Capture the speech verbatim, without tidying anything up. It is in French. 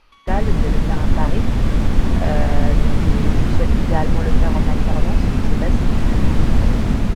De le faire à Paris. Euh, donc, je souhaite idéalement le faire en alternance. Je sais pas si